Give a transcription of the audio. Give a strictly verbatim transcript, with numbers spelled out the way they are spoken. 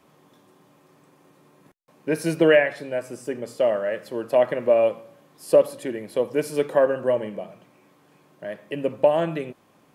This is the reaction, that's the sigma star, right? So we're talking about substituting. So if this is a carbon-bromine bond, right? In the bonding